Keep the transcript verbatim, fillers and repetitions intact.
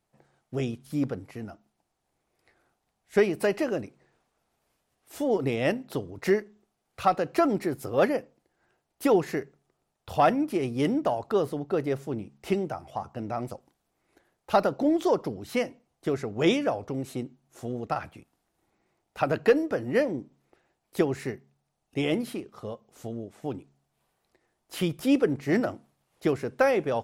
为基本职能。所以在这个里，妇联组织它的政治责任就是团结引导各族各界妇女听党话跟党走，它的工作主线就是围绕中心服务大局，它的根本任务就是联系和服务妇女，其基本职能就是代表